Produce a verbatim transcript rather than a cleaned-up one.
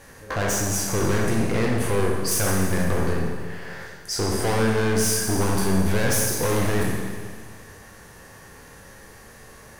license for renting and for selling their building. So foreigners who want to invest or even